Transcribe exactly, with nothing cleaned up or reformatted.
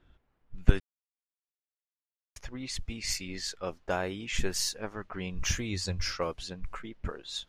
The three species of dioecious evergreen trees and shrubs and creepers.